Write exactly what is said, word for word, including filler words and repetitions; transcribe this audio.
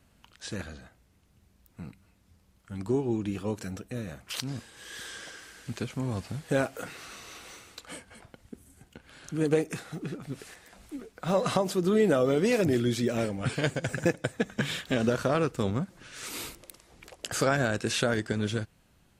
Zeggen ze. Hm. Een goeroe die rookt en... Ja, ja. ja. Het is maar wat, hè? Ja. Hans, wat doe je nou? We hebben weer een illusie-armer. Ja, daar gaat het om, hè? Vrijheid is, zou je kunnen zeggen.